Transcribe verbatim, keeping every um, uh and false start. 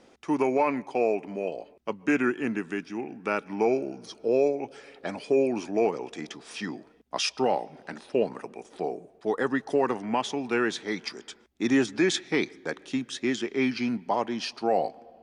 To the one called Maw, a bitter individual that loathes all and holds loyalty to few. A strong and formidable foe. For every cord of muscle there is hatred. It is this hate that keeps his aging body strong.